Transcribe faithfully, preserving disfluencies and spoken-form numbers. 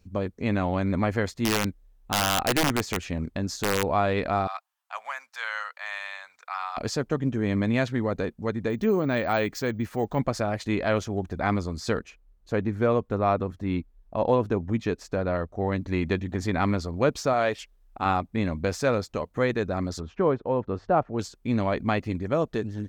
but you know, in my first year, and uh, I did research him, and so I uh, I went there and uh, I started talking to him, and he asked me what I, what did I do, and I, I said before Compass, actually, I also worked at Amazon Search, so I developed a lot of the uh, all of the widgets that are currently that you can see in Amazon website, uh, you know, bestsellers, top rated, Amazon's choice, all of those stuff was, you know, I, my team developed it. Mm-hmm.